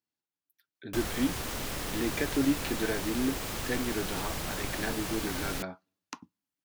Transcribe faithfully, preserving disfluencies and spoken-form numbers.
Depuis, les catholiques de la ville teignent le drap avec l'indigo de Gaga.